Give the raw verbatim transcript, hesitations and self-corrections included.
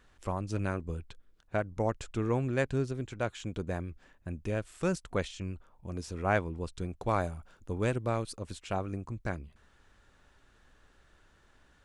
Franz and Albert had brought to Rome letters of introduction to them, and their first question on his arrival was to inquire the whereabouts of his travelling companion.